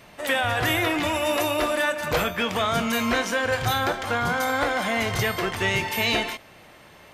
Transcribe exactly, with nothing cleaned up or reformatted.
प्यारी मूरत भगवान नजर आता है जब देखें।